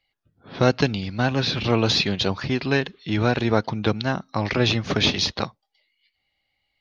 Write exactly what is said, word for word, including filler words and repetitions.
Va tenir males relacions amb Hitler i va arribar a condemnar el règim feixista.